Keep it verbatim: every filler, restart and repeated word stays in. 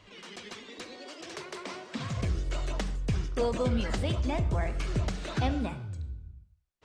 Global Music Network, Mnet.